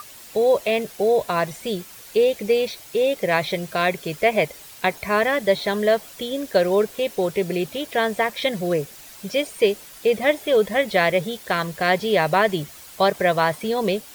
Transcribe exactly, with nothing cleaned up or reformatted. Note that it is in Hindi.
O N O R C एक देश एक राशन कार्ड के तहत अठारह दशमलव तीन करोड़ के पोर्टेबिलिटी ट्रांजैक्शन हुए, जिससे इधर से उधर जा रही कामकाजी आबादी और प्रवासियों में